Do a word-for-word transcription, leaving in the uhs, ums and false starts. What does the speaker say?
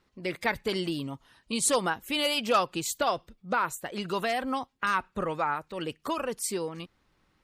del cartellino. Insomma, fine dei giochi, stop, basta. Il governo ha approvato le correzioni